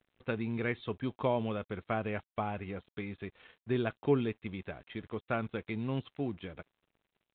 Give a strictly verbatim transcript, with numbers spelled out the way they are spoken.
d'ingresso più comoda per fare affari a spese della collettività, circostanza che non sfugge